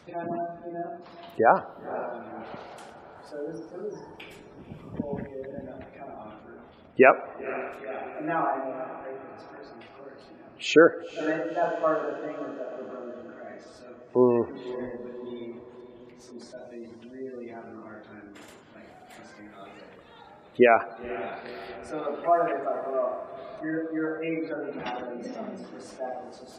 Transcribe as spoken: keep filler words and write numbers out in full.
Yeah. Yeah. So this, so this whole kid and kind of awkward. Yep. Yeah. Yeah. And now I know how to pray for this person, of course. You know. Sure. So that, that's part of the thing with the, the brothers in Christ. So mm. people would need some stuff they really have a hard time like trusting God with. Yeah. Yeah. So part of it is like, well, your your age doesn't matter and stuff. It's respect. It's just